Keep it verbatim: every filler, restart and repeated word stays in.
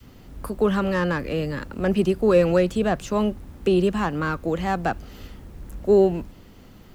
คือกูทำงานหนักเองอะมันผิดที่กูเองเว้ยที่แบบช่วงปีที่ผ่านมากูแทบแบบกู